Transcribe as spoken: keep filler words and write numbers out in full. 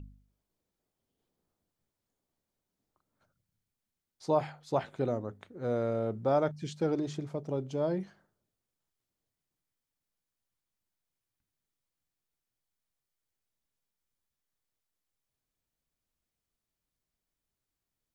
صح صح كلامك. أه بالك تشتغل إشي الفترة الجاي؟